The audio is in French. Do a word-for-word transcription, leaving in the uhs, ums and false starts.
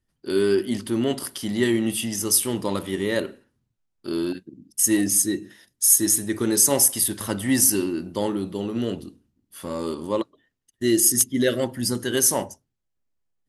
Euh, il te montre qu'il y a une utilisation dans la vie réelle. Euh, c'est, c'est, c'est, c'est des connaissances qui se traduisent euh, dans le, dans le monde. Enfin, euh, voilà. C'est, c'est ce qui les rend plus intéressantes.